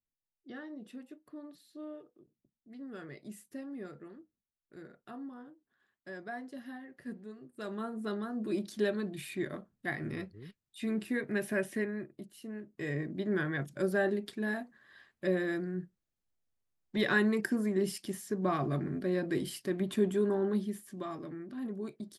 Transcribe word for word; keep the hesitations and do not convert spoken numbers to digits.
Yani çocuk konusu bilmiyorum ya, istemiyorum. Ee, ama e, bence her kadın zaman zaman bu ikileme düşüyor. Hı Yani hı. çünkü mesela senin için e, bilmiyorum ya, özellikle e, bir anne kız ilişkisi bağlamında ya da işte bir çocuğun olma hissi bağlamında hani bu